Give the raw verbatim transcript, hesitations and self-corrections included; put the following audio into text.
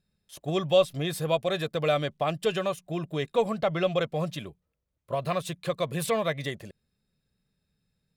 School bus miss ହେବା ପରେ ଯେତେବେଳେ ଆମେ ପାଞ୍ଚ ଜଣ ସ୍କୁଲକୁ ଏକ ଘଣ୍ଟା ବିଳମ୍ବରେ ପହଞ୍ଚିଲୁ, ପ୍ରଧାନଶିକ୍ଷକ ଭୀଷଣ ରାଗିଯାଇଥିଲେ।